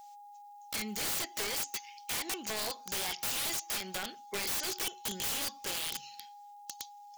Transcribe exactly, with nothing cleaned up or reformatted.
and this test can involve the Achilles tendon, resulting in heel pain.